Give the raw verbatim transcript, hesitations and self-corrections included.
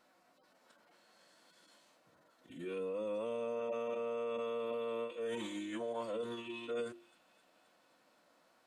يا أيها الذين